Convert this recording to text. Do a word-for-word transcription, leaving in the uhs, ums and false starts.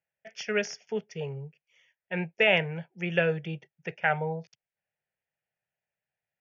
treacherous footing and then reloaded the camels.